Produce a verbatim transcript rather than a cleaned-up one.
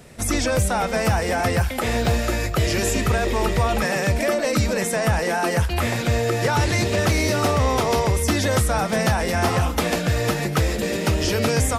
Si je savais, aïe aïe aïe, je suis prêt pour toi, mais quel est ivre, c'est aïe aïe aïe. Yali, si je savais, aïe aïe aïe, je me sens